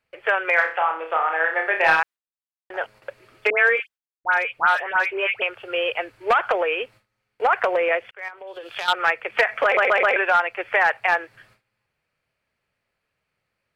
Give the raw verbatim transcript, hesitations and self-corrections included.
its own marathon was on. I remember that. And very, I, uh, an idea came to me, and luckily, luckily, I scrambled and found my cassette player, played it on a cassette, and